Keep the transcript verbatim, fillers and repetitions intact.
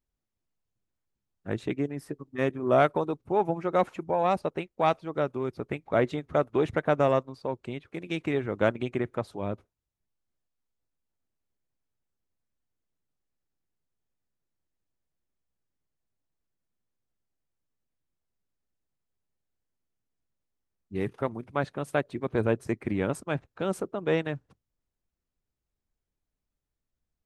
Aí cheguei no ensino médio lá, quando, pô, vamos jogar futebol lá, só tem quatro jogadores, só tem. Aí tinha que ficar dois pra cada lado no sol quente, porque ninguém queria jogar, ninguém queria ficar suado. E aí fica muito mais cansativo, apesar de ser criança, mas cansa também, né?